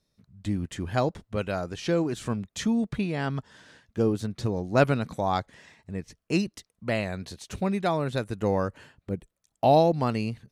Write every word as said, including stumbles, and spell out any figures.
do to help. But uh, the show is from two p.m., goes until eleven o'clock, and it's eight bands. It's twenty dollars at the door, but all money